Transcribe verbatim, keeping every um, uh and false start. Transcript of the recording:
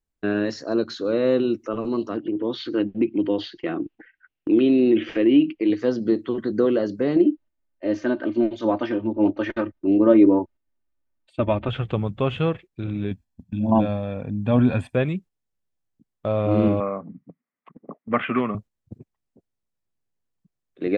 اسالك سؤال، طالما انت عايز متوسط اديك متوسط يا عم. مين الفريق اللي فاز ببطوله الدوري الاسباني آه، سنه ألفين وسبعتاشر ألفين وتمنتاشر من قريب اهو؟ سبعتاشر تمنتاشر ال- ال- اه. الدوري الاسباني. مم. آه برشلونة.